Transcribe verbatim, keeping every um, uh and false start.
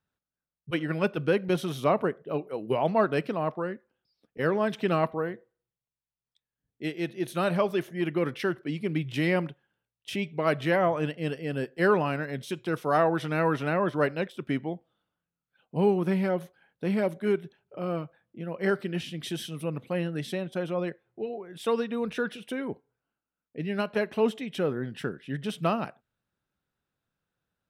But you're going to let the big businesses operate. Oh, Walmart, they can operate. Airlines can operate. It, it, it's not healthy for you to go to church, but you can be jammed cheek by jowl in, in, in an airliner and sit there for hours and hours and hours right next to people. Oh, they have they have good uh, you know air conditioning systems on the plane, and they sanitize all the air. Well, so they do in churches too. And you're not that close to each other in church. You're just not.